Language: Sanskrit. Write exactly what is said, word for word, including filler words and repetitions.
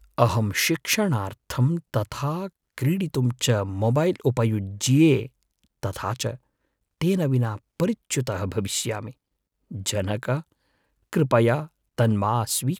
अहं शिक्षणार्थं तथा क्रीडितुं च मोबैल् उपयुज्ये तथा च तेन विना परिच्युतः भविष्यामि। जनक, कृपया तन्मा स्वीकुरु।